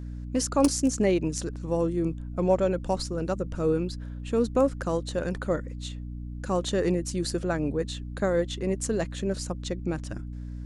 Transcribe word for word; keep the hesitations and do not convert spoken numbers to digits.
Miss Constance Naden's little volume, A Modern Apostle and Other Poems, shows both culture and courage. Culture in its use of language, courage in its selection of subject matter.